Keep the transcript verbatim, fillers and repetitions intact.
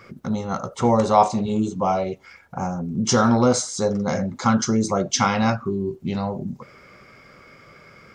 I mean, a Tor is often used by um, journalists in, in countries like China who, you know,